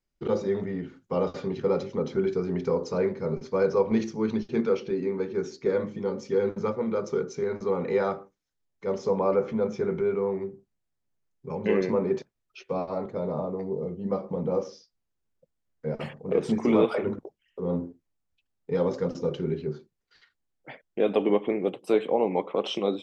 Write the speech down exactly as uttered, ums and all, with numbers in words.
Das irgendwie war das für mich relativ natürlich, dass ich mich da auch zeigen kann. Es war jetzt auch nichts, wo ich nicht hinterstehe, irgendwelche Scam-finanziellen Sachen da zu erzählen, sondern eher ganz normale finanzielle Bildung. Warum sollte Mhm. man E T F sparen? Keine Ahnung. Äh, Wie macht man das? Ja, und Das jetzt ist eine nichts in coole meinem Sache. eigenen Kopf, sondern eher was ganz Natürliches. Ja, darüber können wir tatsächlich auch nochmal quatschen. Also